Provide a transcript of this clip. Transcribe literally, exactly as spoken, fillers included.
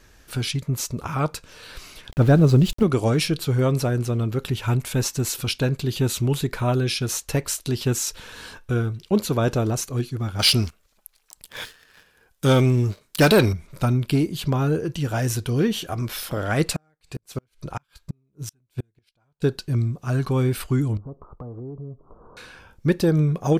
verschiedensten Art. Da werden also nicht nur Geräusche zu hören sein, sondern wirklich handfestes, verständliches, musikalisches, textliches äh, und so weiter. Lasst euch überraschen. Ähm, ja denn, dann gehe ich mal die Reise durch. Am Freitag, den zwölften achten sind wir gestartet im Allgäu früh und bei Regen mit dem Auto